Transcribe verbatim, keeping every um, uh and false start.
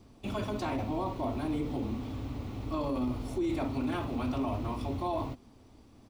ไม่ค่อยเข้าใจเพราะว่าก่อนหน้านี้ผมเอ่อคุยกับหัวหน้าผมมาตลอดเนาะเขาก็